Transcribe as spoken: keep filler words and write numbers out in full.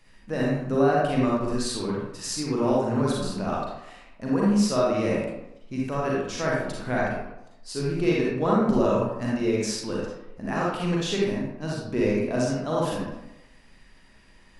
Then the lad came up with his sword to see what all the noise was about, and when he saw the egg, he thought it a trifle to crack it. So he gave it one blow, and the egg split, and out came a chicken as big as an elephant.